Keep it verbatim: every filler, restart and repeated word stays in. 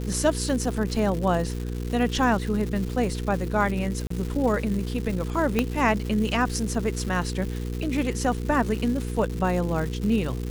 The substance of her tale was that a child who had been placed by the guardians of the poor in the keeping of Harvey had, in the absence of its master, injured itself badly in the foot by a large needle.